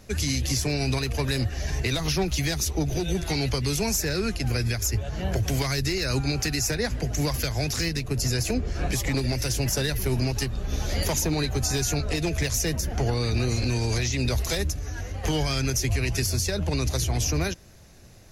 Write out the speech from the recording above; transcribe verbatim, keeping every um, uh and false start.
Qui, qui sont dans les problèmes. Et l'argent qu'ils versent aux gros groupes qui n'en ont pas besoin, c'est à eux qui devrait être versé pour pouvoir aider à augmenter les salaires, pour pouvoir faire rentrer des cotisations, puisqu'une augmentation de salaire fait augmenter forcément les cotisations et donc les recettes pour euh, nos, nos régimes de retraite, pour euh, notre sécurité sociale, pour notre assurance chômage.